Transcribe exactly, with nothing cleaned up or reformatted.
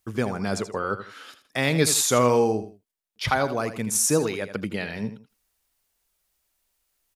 villain, as it were. Aang is so childlike and silly at the beginning.